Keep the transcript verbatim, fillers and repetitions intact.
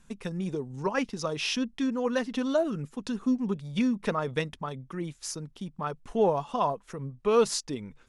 I can neither write as I should do, nor let it alone, for to whom but you can I vent my griefs, and keep my poor heart from bursting?